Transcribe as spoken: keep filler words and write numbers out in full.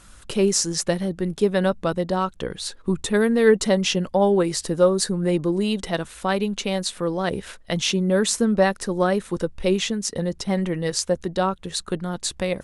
cases that had been given up by the doctors, who turned their attention always to those whom they believed had a fighting chance for life, and she nursed them back to life with a patience and a tenderness that the doctors could not spare.